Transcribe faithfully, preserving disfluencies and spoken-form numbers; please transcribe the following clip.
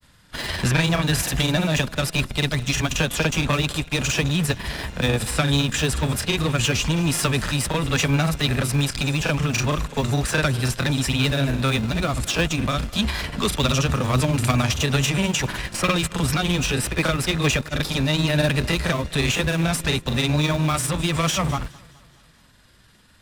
Zmieniamy dyscyplinę na siatkarskich pakietach. Dziś mecze trzeciej kolejki w pierwszej lidze. W sali przy Słowackiego we Wrześniu miejscowy Krispol w osiemnastej gra z Mickiewiczem Kluczbork. Po dwóch setach jest remis jeden do jednego, a w trzeciej partii gospodarze prowadzą dwanaście do dziewięciu. Z kolei w Poznaniu przy Spychalskiego siatkarki Nei Energetyka od siedemnastej podejmują Mazowie Warszawa.